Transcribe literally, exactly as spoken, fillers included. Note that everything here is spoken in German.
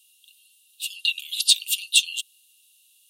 Von den achtzehn Franzosen